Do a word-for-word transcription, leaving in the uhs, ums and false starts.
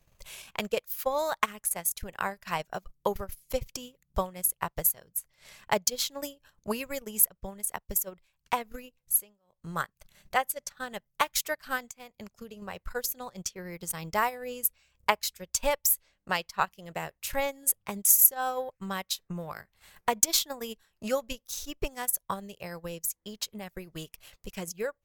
and get full access to an archive of over fifty bonus episodes. Additionally, we release a bonus episode every single month. That's a ton of extra content, including my personal interior design diaries, extra tips, my talking about trends, and so much more. Additionally, you'll be keeping us on the airwaves each and every week because you're